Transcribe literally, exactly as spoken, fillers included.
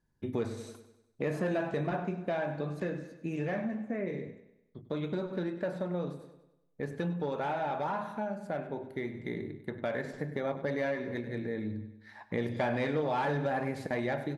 Y pues esa es la temática, entonces, y realmente, pues yo creo que ahorita son los, es temporada baja, salvo que, que, que parece que va a pelear el, el, el, el, el Canelo Álvarez allá,